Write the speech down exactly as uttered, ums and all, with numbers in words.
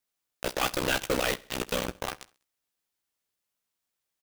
has lots of natural light and its own